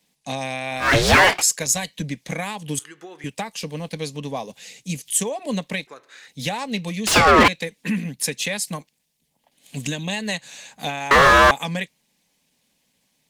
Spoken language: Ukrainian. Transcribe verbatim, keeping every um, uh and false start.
е, як сказати тобі правду з любов'ю так, щоб воно тебе збудувало. І в цьому, наприклад, я не боюся говорити, це чесно, для мене е, американські